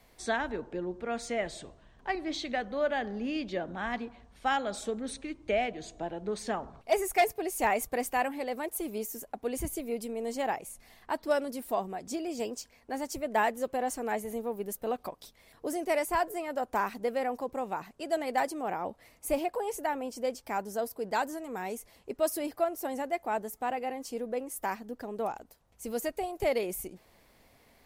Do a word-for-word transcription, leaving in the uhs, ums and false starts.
Responsável pelo processo, a investigadora Lídia Mari fala sobre os critérios para adoção. Esses cães policiais prestaram relevantes serviços à Polícia Civil de Minas Gerais, atuando de forma diligente nas atividades operacionais desenvolvidas pela C O C. Os interessados em adotar deverão comprovar idoneidade moral, ser reconhecidamente dedicados aos cuidados animais e possuir condições adequadas para garantir o bem-estar do cão doado. Se você tem interesse